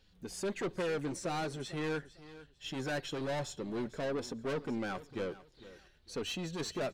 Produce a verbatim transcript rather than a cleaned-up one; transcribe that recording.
The central pair of incisors here, she's actually lost them. We would call this a broken mouth goat. So she's just got